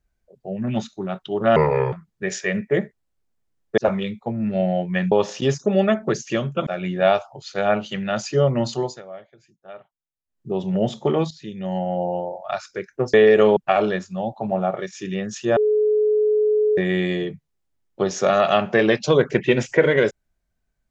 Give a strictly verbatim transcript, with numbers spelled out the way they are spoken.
con una musculatura decente, también como mentor. Sí es como una cuestión de mentalidad, o sea, el gimnasio no solo se va a ejercitar los músculos, sino aspectos pero tales, ¿no? Como la resiliencia, de, pues a, ante el hecho de que tienes que regresar